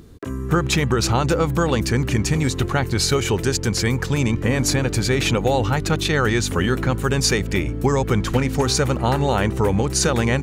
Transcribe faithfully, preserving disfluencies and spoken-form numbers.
Herb Chambers Honda of Burlington continues to practice social distancing, cleaning, and sanitization of all high-touch areas for your comfort and safety. We're open twenty-four seven online for remote selling and